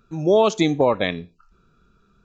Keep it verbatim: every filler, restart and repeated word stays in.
most important.